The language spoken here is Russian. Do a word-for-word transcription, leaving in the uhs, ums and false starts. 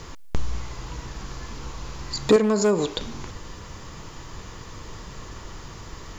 спермозавод